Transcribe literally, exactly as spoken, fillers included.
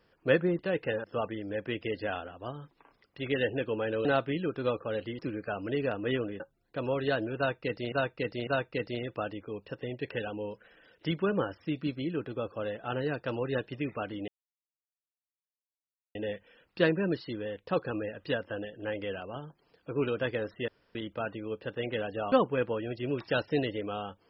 မဲပေးတိုက်ခံသွားပြီးမဲပေးခဲ့ကြရတာပါ။ပြီးခဲ့တဲ့နှစ်ကုန်ပိုင်းတုန်းက နာဘီလို့တကောက်ခေါ်တဲ့ဒီသူတွေကမနေ့ကမဲရုံတွေကမ္ဘောဒီးယားမျိုးသားကက်တင်သားကက်တင်သားကက်တင်ပါတီကိုဖျက်သိမ်းပစ်ခဲ့တာမို့ဒီပွဲမှာ စီ ပီ ပီ လို့တကောက်ခေါ်တဲ့အာဏာရကမ္ဘောဒီးယားပြည်သူ့ပါတီနဲ့ပြိုင်ဘက်မရှိပဲထောက်ခံမဲအပြတ်အသတ်နဲ့နိုင်ခဲ့တာပါ။အခုလိုတိုက်ခံ စီ ပီ ပါတီကိုဖျက်သိမ်းခဲ့တာကြောင့်ကြောက်ပွဲပေါ်ယုံကြည်မှုကျဆင်းနေချိန်မှာ